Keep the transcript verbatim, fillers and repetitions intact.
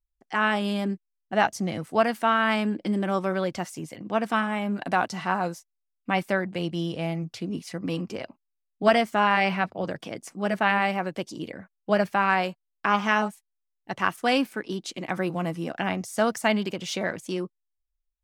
I am about to move? What if I'm in the middle of a really tough season? What if I'm about to have my third baby in two weeks from being due? What if I have older kids? What if I have a picky eater? What if I, I have a pathway for each and every one of you? And I'm so excited to get to share it with you.